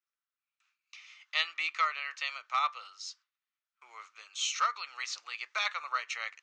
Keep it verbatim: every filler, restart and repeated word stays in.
N B Card Entertainment Papas, who have been struggling recently, get back on the right track.